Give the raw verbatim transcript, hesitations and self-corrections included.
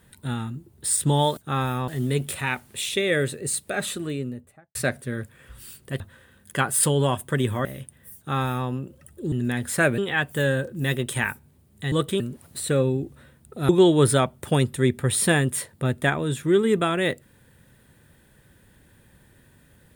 um, small uh, and mid-cap shares, especially in the tech sector, that got sold off pretty hard um, in the Mag seven. At the mega cap and looking, so uh, Google was up zero point three percent, but that was really about it.